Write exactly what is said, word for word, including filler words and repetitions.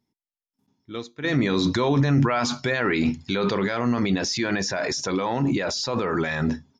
Los premios Golden Raspberry le otorgaron nominaciones a Stallone y a Sutherland.